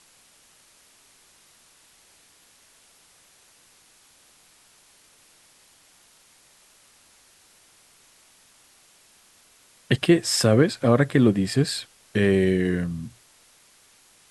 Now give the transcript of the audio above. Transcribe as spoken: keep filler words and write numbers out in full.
Es que, ¿sabes? Ahora que lo dices, eh,